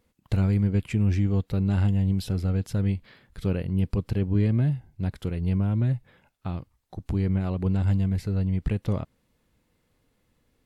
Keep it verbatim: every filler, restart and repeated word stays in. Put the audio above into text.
trávime väčšinu života naháňaním sa za vecami, ktoré nepotrebujeme, na ktoré nemáme a kupujeme alebo naháňame sa za nimi preto,